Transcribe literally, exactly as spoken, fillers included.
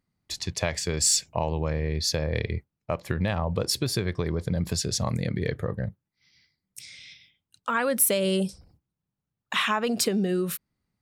to Texas all the way, say, up through now, but specifically with an emphasis on the M B A program? I would say having to move